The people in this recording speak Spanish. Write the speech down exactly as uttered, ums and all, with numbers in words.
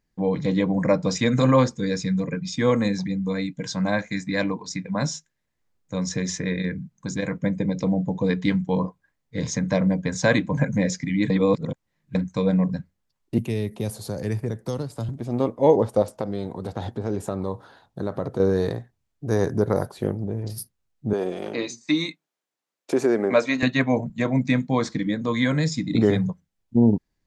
o ya llevo un rato haciéndolo, estoy haciendo revisiones, viendo ahí personajes, diálogos y demás. Entonces, eh, pues de repente me toma un poco de tiempo el sentarme a pensar y ponerme a escribir, ahí va todo todo en orden. ¿Y qué, qué haces? O sea, ¿eres director? ¿Estás empezando o, o estás también, o te estás especializando en la parte de, de, de redacción de, de... Eh, sí, Sí, sí, dime. más bien ya llevo, llevo un tiempo escribiendo guiones y Bien. dirigiendo. Mm.